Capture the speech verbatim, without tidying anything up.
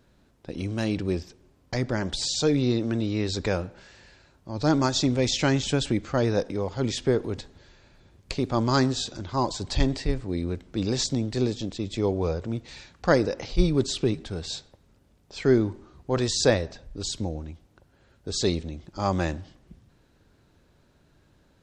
that you made with Abraham so many years ago. Although it might seem very strange to us, we pray that your Holy Spirit would keep our minds and hearts attentive. We would be listening diligently to your word. And we pray that he would speak to us through what is said this morning, this evening. Amen.